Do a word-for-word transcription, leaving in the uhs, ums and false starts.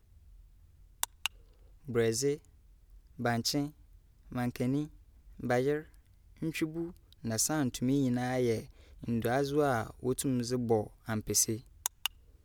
Breze, bankye, mankani, bayer, ntwibu, na saa ntumi nyinaa yɛ nduazo a wotum dze bɔ ampesi.